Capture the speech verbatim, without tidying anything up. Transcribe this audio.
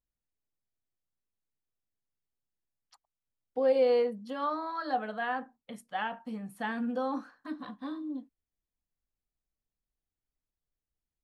Pues yo, la verdad, estaba pensando,